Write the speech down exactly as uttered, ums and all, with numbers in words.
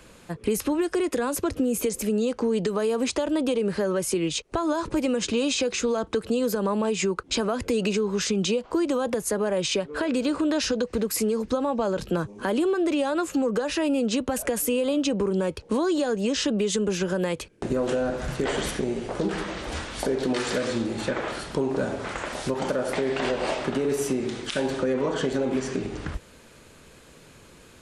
Республикари транспорт министерствене куидува явыштарна дере Михаил Васильевич. Палах подемашле шак шулап токне узама майжук. Шавахта иги жулхушинже куидува датса бараща. Хальдери хунда шодок продуксине хуплама балыртна. Али Мандриянов Мургаш айненжи паскасы еленже бурнать. Вол ял еші бежим быжыганать. Ялда фельдшерский пункт стоит умочь-рождения. Сейчас пункта доктора стоит поделиться шантикова яблок шестьдесят близкий.